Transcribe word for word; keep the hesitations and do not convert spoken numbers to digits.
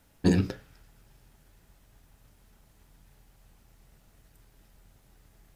benim.